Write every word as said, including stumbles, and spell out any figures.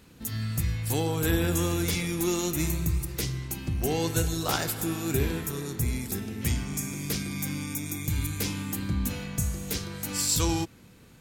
Forever you will be more than life could ever be to me. So